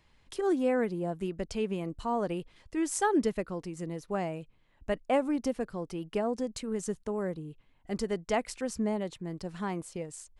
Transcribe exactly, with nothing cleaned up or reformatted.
Peculiarity of the Batavian polity threw some difficulties in his way, but every difficulty gelded to his authority and to the dexterous management of Heinsius.